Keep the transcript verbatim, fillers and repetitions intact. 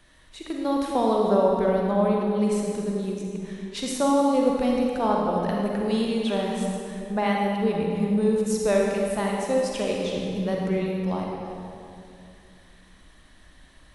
She could not follow the opera nor even listen to the music. She saw only the painted cardboard and the queerly dressed men and women who moved, spoke and sang so strangely in that brilliant light.